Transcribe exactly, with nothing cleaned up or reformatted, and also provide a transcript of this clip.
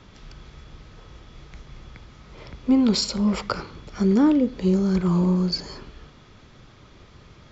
минусовка она любила розы